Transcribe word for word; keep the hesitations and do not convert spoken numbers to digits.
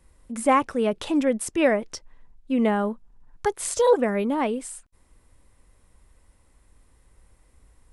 Exactly a kindred spirit, you know, but still very nice.